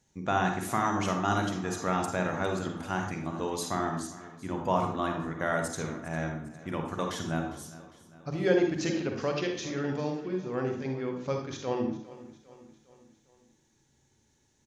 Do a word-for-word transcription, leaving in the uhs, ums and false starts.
back, if farmers are managing this grass better, how is it impacting on those farms, you know, bottom line with regards to, um, you know, production levels? Have you any particular projects you're involved with or anything you're focused on